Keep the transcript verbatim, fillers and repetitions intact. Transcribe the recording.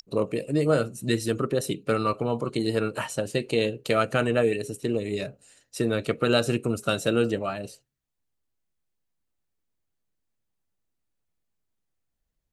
propia. di- Bueno, decisión propia sí, pero no como porque ellos dijeron, ah, sabes qué, qué qué bacán era vivir ese estilo de vida, sino que pues la circunstancia los llevó a eso.